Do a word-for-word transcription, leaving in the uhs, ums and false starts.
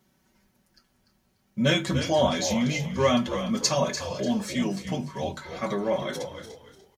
No Comply's unique brand of metallic, horn-fueled punk rock had arrived.